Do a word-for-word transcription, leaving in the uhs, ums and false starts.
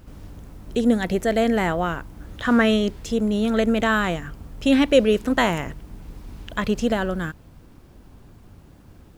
อีกหนึ่งอาทิตย์จะเล่นแล้วอะทำไมทีมนี้ยังเล่นไม่ได้อะพี่ให้ไปบรีฟตั้งแต่อาทิตย์ที่แล้วแล้วนะ